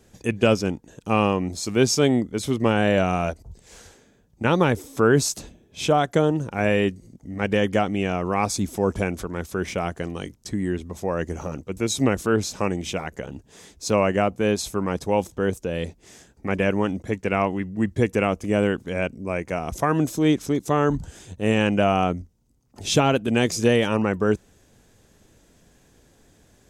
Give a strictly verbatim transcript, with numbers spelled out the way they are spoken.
It doesn't. Um, so this thing, this was my, uh, not my first shotgun. I, my dad got me a Rossi four ten for my first shotgun like two years before I could hunt. But this was my first hunting shotgun. So I got this for my twelfth birthday. My dad went and picked it out. We we picked it out together at like uh, Farm and Fleet, Fleet Farm, and uh, shot it the next day on my birthday.